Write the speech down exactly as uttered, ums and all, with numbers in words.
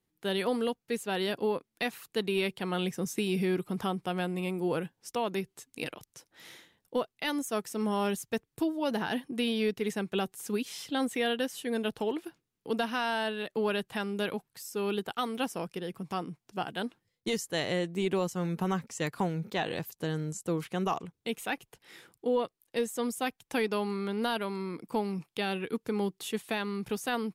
är i omlopp i Sverige och efter det kan man liksom se hur kontantanvändningen går stadigt neråt. Och en sak som har spett på det här, det är ju till exempel att Swish lanserades tjugohundratolv. Och det här året händer också lite andra saker i kontantvärlden. Just det, det är då som Panaxia konkar efter en stor skandal. Exakt. Och som sagt har ju de, när de konkar uppemot tjugofem procent